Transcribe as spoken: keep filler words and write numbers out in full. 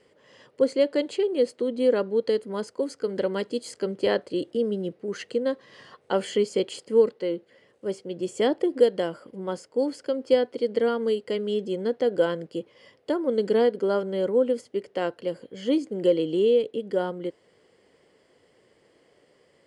После окончания студии работает в Московском драматическом театре имени Пушкина, а в шестьдесят четвёртых — восьмидесятых годах в Московском театре драмы и комедии на Таганке. Там он играет главные роли в спектаклях «Жизнь Галилея» и «Гамлет».